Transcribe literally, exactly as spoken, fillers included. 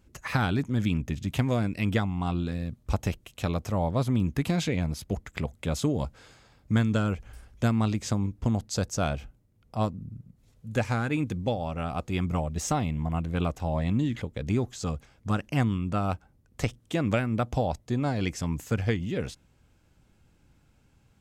härligt med vintage. Det kan vara en, en gammal eh, Patek Calatrava som inte kanske är en sportklocka så. Men där, där man liksom på något sätt så här, ja, det här är inte bara att det är en bra design man hade velat ha i en ny klocka. Det är också varenda tecken, varenda patina är liksom förhöjer.